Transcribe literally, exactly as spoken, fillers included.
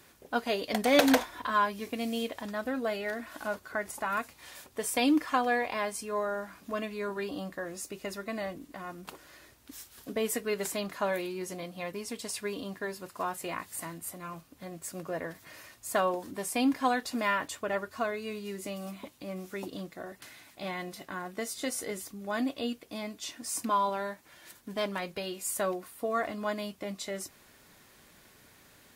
Okay, and then uh, you're going to need another layer of cardstock, the same color as your one of your re-inkers, because we're going to um, basically the same color you're using in here. These are just re-inkers with glossy accents and, I'll, and some glitter. So the same color to match whatever color you're using in re-inker. And uh, this just is one eighth inch smaller than my base, so four and one eighth inches.